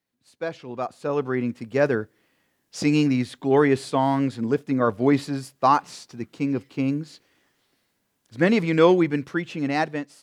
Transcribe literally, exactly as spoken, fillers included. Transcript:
special about celebrating together, singing these glorious songs and lifting our voices, thoughts to the King of Kings. As many of you know, we've been preaching an Advent